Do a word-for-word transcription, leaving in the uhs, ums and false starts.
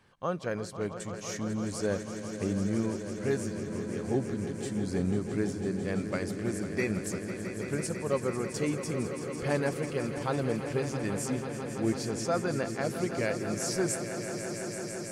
On Johannesburg to choose uh, a new president. They're hoping to choose a new president and vice president. The principle of a rotating Pan-African Parliament presidency, which Southern Africa insists